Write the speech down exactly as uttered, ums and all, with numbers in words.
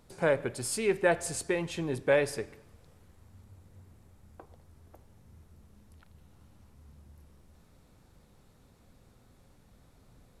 paper to see if that suspension is basic.